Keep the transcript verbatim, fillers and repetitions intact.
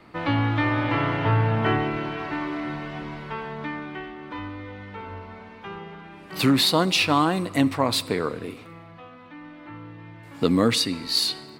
Through sunshine and prosperity, the mercies